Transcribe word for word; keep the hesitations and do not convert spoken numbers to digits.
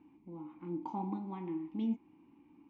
Wow, uncommon one ah means